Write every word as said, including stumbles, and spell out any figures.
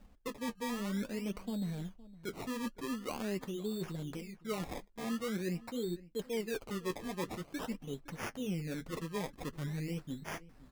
It was born in a corner. It seemed too dire to leave London, yes, and England too, before Victor recovered sufficiently to scheme and put a watch upon her movements.